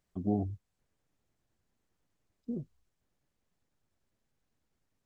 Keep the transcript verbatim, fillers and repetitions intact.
하고